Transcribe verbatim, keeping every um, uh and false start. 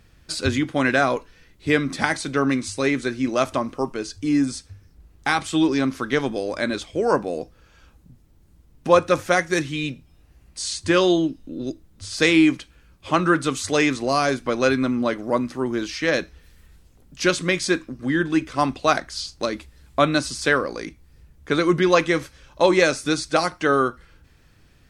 As you pointed out, him taxiderming slaves that he left on purpose is absolutely unforgivable and is horrible. But the fact that he still saved hundreds of slaves' lives by letting them, like, run through his shit just makes it weirdly complex, like, unnecessarily. Because it would be like if, oh yes, this doctor